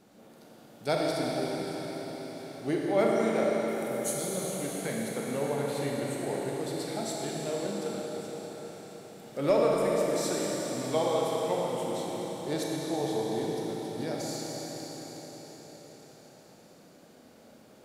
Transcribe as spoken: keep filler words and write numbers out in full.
That is important. We every day are challenged with things that no one has seen before, because it has been no internet before. A lot of the things we see, and a lot of the problems we see, is because of the internet, yes.